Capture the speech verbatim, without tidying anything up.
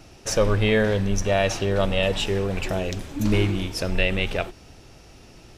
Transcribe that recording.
Over here and these guys here on the edge here, we're going to try and maybe someday make up